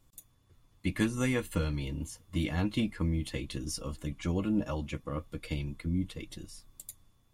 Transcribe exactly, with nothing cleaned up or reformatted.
Because they are fermions, the anti-commutators of the Jordan algebra become commutators.